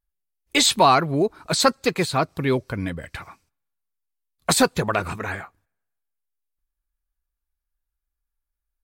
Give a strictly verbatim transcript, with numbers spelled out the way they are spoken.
इस बार वो असत्य के साथ प्रयोग करने बैठा। असत्य बड़ा घबराया।